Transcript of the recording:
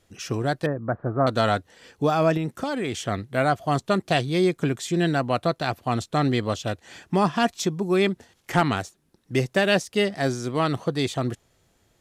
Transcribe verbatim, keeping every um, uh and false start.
شهرت بسزا دارد و اولین کار ایشان در افغانستان تهیه کلکسیون نباتات افغانستان می باشد. ما هر چی بگوییم کم است. بهتر است که از زبان خود ایشان